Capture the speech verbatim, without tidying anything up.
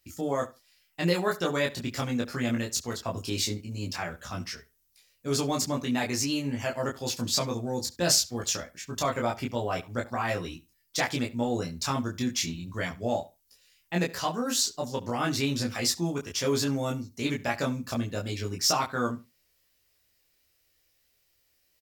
before, and they worked their way up to becoming the preeminent sports publication in the entire country. It was a once-monthly magazine and had articles from some of the world's best sports writers. We're talking about people like Rick Riley, Jackie McMullen, Tom Verducci, and Grant Wahl. And the covers of LeBron James in high school with the chosen one, David Beckham coming to Major League Soccer,